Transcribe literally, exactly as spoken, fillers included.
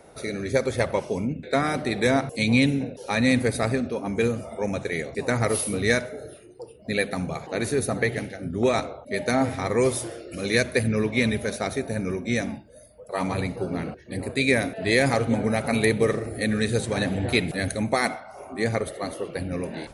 Indonesia atau siapapun, kita tidak ingin hanya investasi untuk ambil raw material. Kita harus melihat nilai tambah. Tadi saya sampaikan kan, dua, kita harus melihat teknologi yang investasi, teknologi yang ramah lingkungan. Yang ketiga, dia harus menggunakan labor Indonesia sebanyak mungkin. Yang keempat, dia harus transfer teknologi.